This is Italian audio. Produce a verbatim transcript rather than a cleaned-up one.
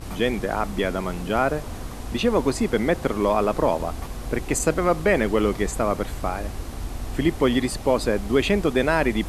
gente abbia da mangiare, diceva così per metterlo alla prova, perché sapeva bene quello che stava per fare. Filippo gli rispose: duecento denari di